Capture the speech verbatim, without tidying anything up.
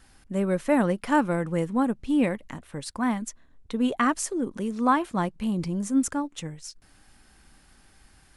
They were fairly covered with what appeared, at first glance, to be absolutely lifelike paintings and sculptures.